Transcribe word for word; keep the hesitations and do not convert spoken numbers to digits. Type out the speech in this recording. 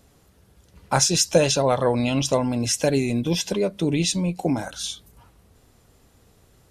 Assisteix a les reunions del Ministeri d'Indústria, Turisme i Comerç.